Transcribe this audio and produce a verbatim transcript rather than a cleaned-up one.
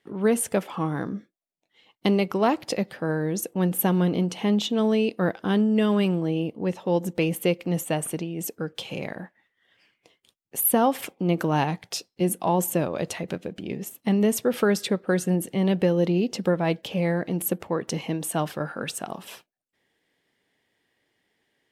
risk of harm. And neglect occurs when someone intentionally or unknowingly withholds basic necessities or care. Self-neglect is also a type of abuse, and this refers to a person's inability to provide care and support to himself or herself.